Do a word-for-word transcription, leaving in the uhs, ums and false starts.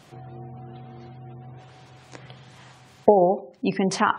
Or you can tap